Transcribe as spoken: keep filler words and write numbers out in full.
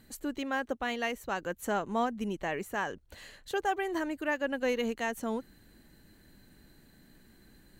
स्तुतिमा तपाईलाई स्वागत छ। म दिनिता रिसाल। श्रोतावृन्द, हामी कुरा गर्न गइरहेका छौं